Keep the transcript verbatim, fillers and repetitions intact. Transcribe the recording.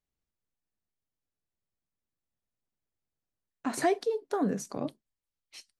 あ、最近行ったんですか？